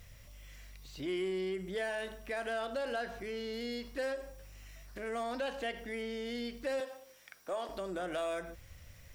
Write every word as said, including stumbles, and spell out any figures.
Si bien qu'à l'heure de la fuite, l'onde s'est cuite quand on dialogue.